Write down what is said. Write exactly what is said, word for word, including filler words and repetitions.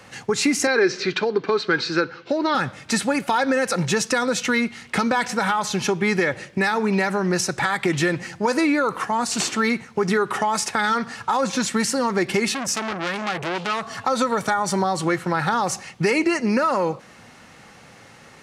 What she said is, she told the postman, she said, hold on, just wait five minutes, I'm just down the street, come back to the house and she'll be there. Now we never miss a package. And whether you're across the street, whether you're across town, I was just recently on vacation, someone rang my doorbell, I was over a thousand miles away from my house. They didn't know